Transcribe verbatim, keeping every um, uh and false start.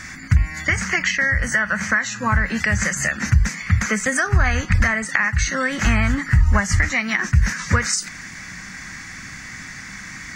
This picture is of a freshwater ecosystem. This is a lake that is actually in West Virginia, which